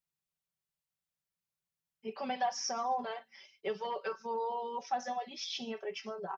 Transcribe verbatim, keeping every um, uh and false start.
recomendação, né? Eu vou, eu vou fazer uma listinha para te mandar.